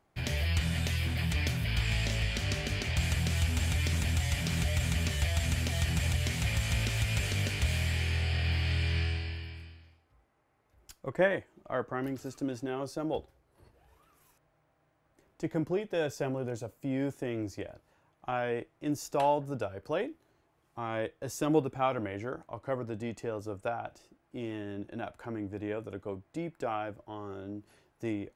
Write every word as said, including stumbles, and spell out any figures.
Okay, our priming system is now assembled. To complete the assembly, there's a few things yet. I installed the die plate. I assembled the powder measure. I'll cover the details of that in an upcoming video that'll go deep dive on the